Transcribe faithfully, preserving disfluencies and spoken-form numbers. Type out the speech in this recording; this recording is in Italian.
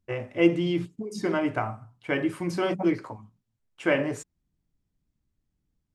è, è di funzionalità, cioè di funzionalità del corpo. Cioè, nel